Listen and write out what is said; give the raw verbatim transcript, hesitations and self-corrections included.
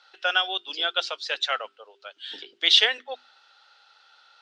ना वो दुनिया का सबसे अच्छा डॉक्टर होता है। पेशेंट को